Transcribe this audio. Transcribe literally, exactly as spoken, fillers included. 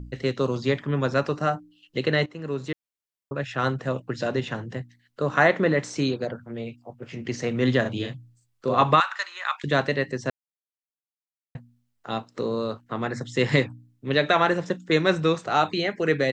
थे तो रोजिएट में मजा तो था, लेकिन आई थिंक रोजिएट थोड़ा शांत है और कुछ ज्यादा शांत है। तो हाइट में लेट्स सी, अगर हमें अपॉर्चुनिटी सही मिल जा रही है तो आप बात करिए, आप तो जाते रहते सर। आप तो हमारे सबसे मुझे लगता है हमारे सबसे फेमस दोस्त आप ही हैं पूरे बैच